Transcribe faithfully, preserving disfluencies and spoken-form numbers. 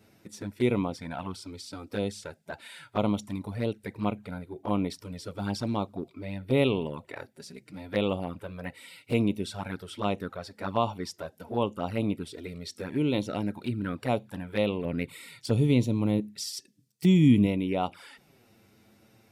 sen firmaa siinä alussa, missä on töissä, että varmasti niin kuin HealthTech-markkina niin onnistuu, niin se on vähän sama kuin meidän Velloa käyttäisi. Eli meidän Vellohan on tämmöinen hengitysharjoituslaite, joka sekä vahvistaa että huoltaa hengityselimistöä. Yleensä aina kun ihminen on käyttänyt Velloa, niin se on hyvin semmoinen tyynen ja